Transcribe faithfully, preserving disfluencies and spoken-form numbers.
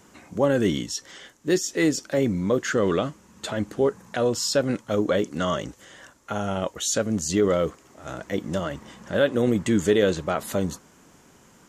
one of these. This is a Motorola Timeport L seven oh eight nine uh, or seven oh eight nine. I don't normally do videos about phones